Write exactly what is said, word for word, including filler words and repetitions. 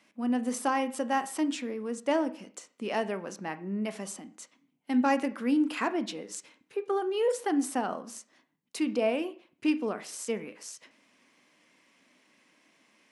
One of the sides of that century was delicate, the other was magnificent. And by the green cabbages, people amused themselves. Today, people are serious.